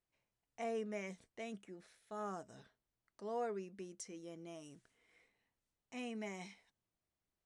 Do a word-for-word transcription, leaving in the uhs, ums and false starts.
Amen. Thank you, Father. Glory be to your name. Amen.